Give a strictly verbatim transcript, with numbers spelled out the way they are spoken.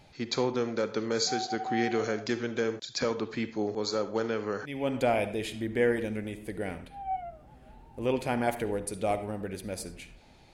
He told them that the message the Creator had given them to tell the people was that whenever anyone died, they should be buried underneath the ground. A little time afterwards, the dog remembered his message.